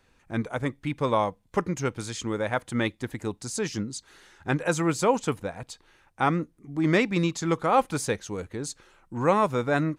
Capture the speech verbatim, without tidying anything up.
And I think people are put into a position where they have to make difficult decisions. And as a result of that, um, we maybe need to look after sex workers rather than